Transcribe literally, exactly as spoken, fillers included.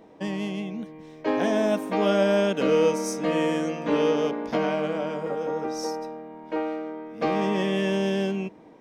hath led us in the past.